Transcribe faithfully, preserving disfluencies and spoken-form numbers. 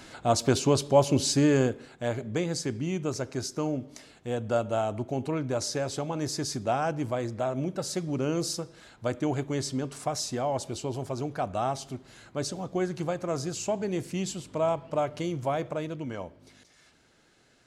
as pessoas possam ser é, bem recebidas. A questão é, da, da, do controle de acesso é uma necessidade, vai dar muita segurança, vai ter o reconhecimento facial, as pessoas vão fazer um cadastro, vai ser uma coisa que vai trazer só benefícios para quem vai para a Ilha do Mel.